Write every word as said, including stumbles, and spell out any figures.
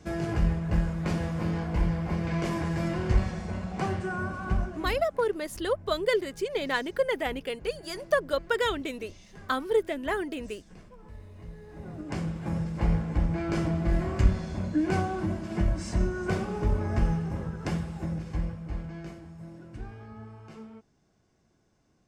మైలాపూర్ మెస్లో పొంగల్ రుచి నేను అనుకున్న దానికంటే ఎంతో గొప్పగా ఉండింది. అమృతంలా ఉండింది.